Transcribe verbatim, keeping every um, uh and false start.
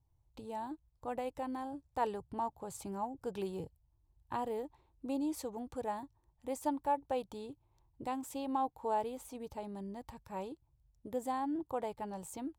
गुवाहाटीआ क'डाइकानाल तालुक मावख' सिङाव गोग्लैयो, आरो बेनि सुबुंफोरा रेशन कार्ड बायदि गांसे मावख'आरि सिबिथाइ मोननो थाखाय गोजान क'डाईकानालसिम